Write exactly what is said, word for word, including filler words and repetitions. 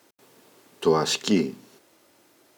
το ασκεί